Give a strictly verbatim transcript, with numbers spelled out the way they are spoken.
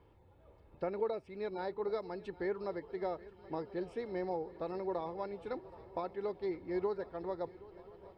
తను కూడా సీనియర్ నాయకుడిగా మంచి పేరున్న వ్యక్తిగా మాకు తెలిసి మేము తనను కూడా ఆహ్వానించడం, పార్టీలోకి ఈ రోజు కండువా